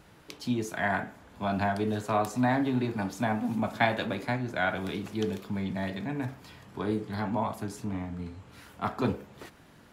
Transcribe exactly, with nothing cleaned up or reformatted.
chia sẻ còn thà vì nó so snap dương liệt làm snap mà khai tại bài khác cứ sẻ rồi vậy dương được mình này cho nên nè vậy làm bỏ sơ snap đi à cần